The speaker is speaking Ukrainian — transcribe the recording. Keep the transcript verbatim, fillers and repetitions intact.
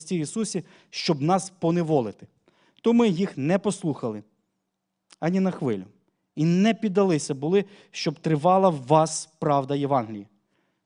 Ісусі, щоб нас поневолити. То ми їх не послухали ані на хвилю. І не піддалися були, щоб тривала в вас правда Євангелії.